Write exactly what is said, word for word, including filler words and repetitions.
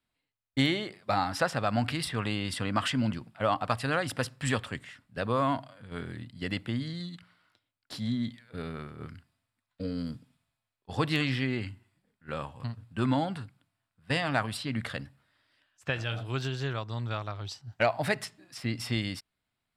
Et ben, ça, ça va manquer sur les, sur les marchés mondiaux. Alors, à partir de là, il se passe plusieurs trucs. D'abord, euh, il y a des pays qui euh, ont redirigé leurs mmh. demandes vers la Russie et l'Ukraine. C'est-à-dire euh, rediriger leurs demandes vers la Russie. Alors, en fait, c'est, c'est,